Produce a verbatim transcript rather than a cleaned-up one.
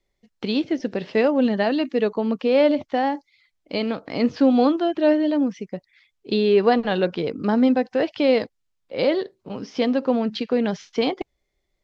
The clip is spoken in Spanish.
triste, súper feo, vulnerable, pero como que él está en, en su mundo a través de la música. Y bueno, lo que más me impactó es que él, u- siendo como un chico inocente,